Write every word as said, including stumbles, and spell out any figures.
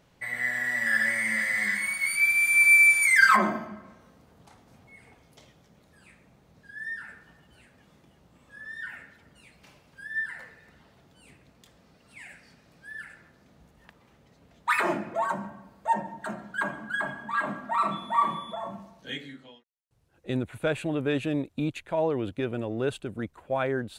Thank you, caller. In the professional division, each caller was given a list of required